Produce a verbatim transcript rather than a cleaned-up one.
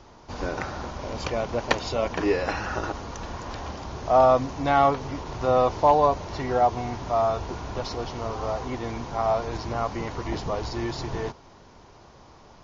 Yeah. This guy definitely sucked. Yeah. um, now, the follow-up to your album, uh, Desolation of uh, Eden, uh, is now being produced by Zeus, who did